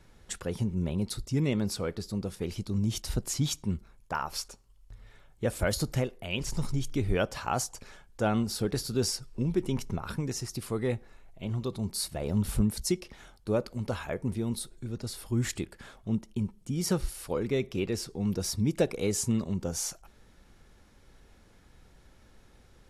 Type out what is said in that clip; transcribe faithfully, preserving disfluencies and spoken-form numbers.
entsprechenden Menge zu dir nehmen solltest und auf welche du nicht verzichten darfst. Ja, falls du Teil eins noch nicht gehört hast, dann solltest du das unbedingt machen. Das ist die Folge hundertzweiundfünfzig. Dort unterhalten wir uns über das Frühstück. Und in dieser Folge geht es um das Mittagessen, um das